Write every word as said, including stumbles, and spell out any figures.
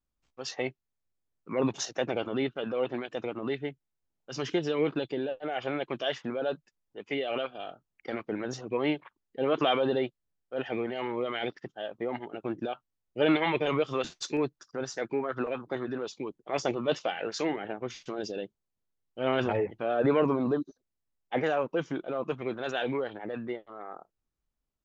فسحي. برضه الفسحه بتاعتنا كانت نظيفه، الدورات المياه بتاعتنا كانت نظيفه. بس مشكلتي زي ما قلت لك، اللي انا عشان انا كنت عايش في البلد في اغلبها كانوا في المدارس الحكوميه، كانوا بيطلع بدري ويلحقوا يناموا ويعملوا حاجات كتير في في يومهم، انا كنت لا. غير ان هم كانوا بياخدوا بسكوت في مدرسه الحكومه، في اللغات ما كانش بيديني بسكوت، انا اصلا كنت بدفع رسوم عشان اخش المدرسه دي غير المدرسه ايوه. الحكوميه. فدي برضه من ضمن حاجات. على طفل، انا طفل كنت نازل على ابوي عشان الحاجات دي.